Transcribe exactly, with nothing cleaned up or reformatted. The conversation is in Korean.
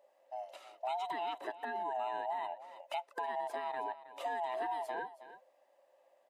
민주당이 당당 의원이 확보하는 사람을 표현을 하면서